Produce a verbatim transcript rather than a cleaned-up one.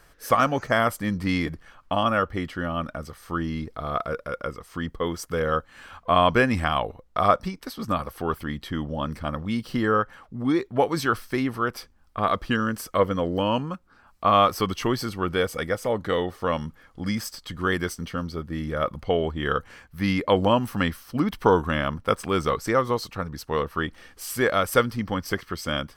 Simulcast indeed on our Patreon as a free uh, as a free post there. Uh, but anyhow, uh, Pete, this was not a four three two one kind of week here. We, what was your favorite uh, appearance of an alum? Uh, so the choices were this. I guess I'll go from least to greatest in terms of the uh, the poll here. The alum from a flute program, that's Lizzo. See, I was also trying to be spoiler free. Uh, seventeen point six percent.